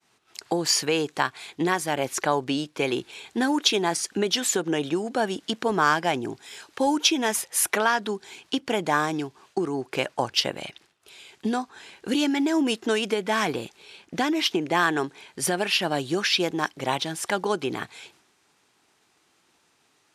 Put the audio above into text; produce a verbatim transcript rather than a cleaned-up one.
O sveta nazaretska obitelji, nauči nas međusobnoj ljubavi i pomaganju, pouči nas skladu i predanju u ruke očeve. No, vrijeme neumitno ide dalje. Današnjim danom završava još jedna građanska godina.